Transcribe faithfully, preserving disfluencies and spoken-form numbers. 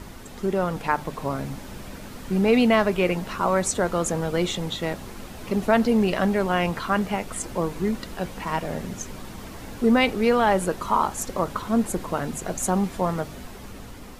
Pluto and Capricorn. We may be navigating power struggles in relationship, confronting the underlying context or root of patterns. We might realize the cost or consequence of some form of